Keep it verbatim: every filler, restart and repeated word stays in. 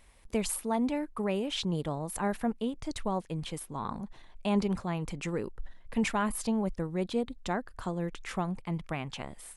Their slender, grayish needles are from eight to twelve inches long and inclined to droop, contrasting with the rigid, dark-colored trunk and branches.